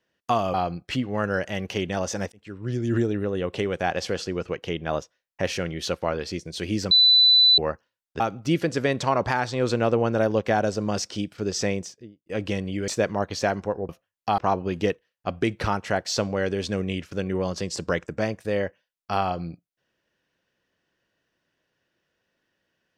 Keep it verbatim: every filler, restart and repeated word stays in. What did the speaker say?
of um, Pete Werner and Caden Ellis, and I think you're really, really, really okay with that, especially with what Caden Ellis has shown you so far this season. So he's a for uh, defensive end. Tano Passanio is another one that I look at as a must keep for the Saints. Again, you expect that Marcus Davenport will uh, probably get a big contract somewhere. There's no need for the New Orleans Saints to break the bank there. Um,